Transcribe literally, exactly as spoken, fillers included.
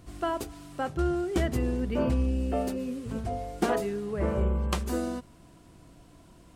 Ba-ba-boo-ya-doo-dee, ba-doo-way.